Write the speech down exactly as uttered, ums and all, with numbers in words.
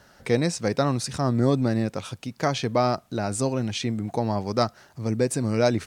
כנס, והייתה לנו שיחה מאוד מעניינת על חקיקה שבאה לעזור לנשים במקום העבודה, אבל בעצם עלולה